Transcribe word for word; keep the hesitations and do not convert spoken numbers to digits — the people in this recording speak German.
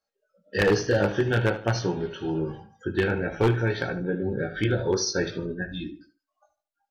Er ist der Erfinder der Basso-Methode, für deren erfolgreiche Anwendung er viele Auszeichnungen erhielt.